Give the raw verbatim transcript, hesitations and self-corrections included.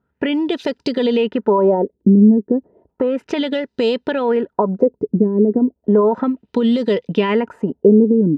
Print ഇഫക്റ്റുകളിലേക്ക് പോയാൽ നിങ്ങൾക്ക് പേസ്റ്റലുകൾ, paper oil, object, ജാലകം, ലോഹം, പുല്ലുകൾ, ഗാലക്സി എന്നിവയുണ്ട്.